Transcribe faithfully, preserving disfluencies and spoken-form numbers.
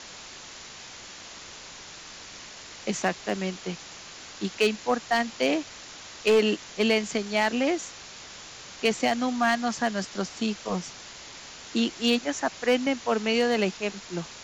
Exactamente. Y qué importante el, el enseñarles que sean humanos a nuestros hijos. Y, y ellos aprenden por medio del ejemplo.